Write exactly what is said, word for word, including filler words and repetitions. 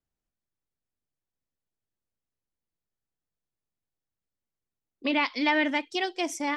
Mira, la verdad quiero que sea